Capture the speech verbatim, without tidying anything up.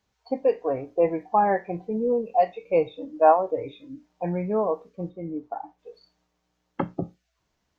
Typically, they require continuing education, validation, and renewal to continue practice.